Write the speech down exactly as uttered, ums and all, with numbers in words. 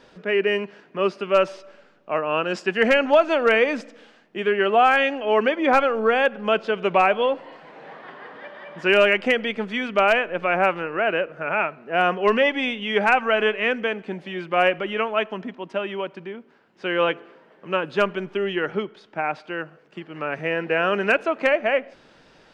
Most of us are honest. If your hand wasn't raised, either you're lying or maybe you haven't read much of the Bible. So you're like, I can't be confused by it if I haven't read it. um, or maybe you have read it and been confused by it, but you don't like when people tell you what to do. So you're like, I'm not jumping through your hoops, Pastor, keeping my hand down, and that's okay. Hey.